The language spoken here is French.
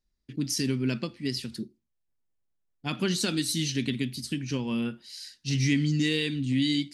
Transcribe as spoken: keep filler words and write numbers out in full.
Écoute, c'est le- la pop U S surtout. Après, j'ai ça, mais si, j'ai quelques petits trucs, genre, euh, j'ai du Eminem, du X,